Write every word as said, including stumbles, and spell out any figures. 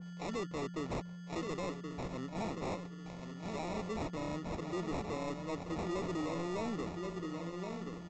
Other papers open up and add up, and I understand that the liberty card not put liberty any longer. Liberty any longer.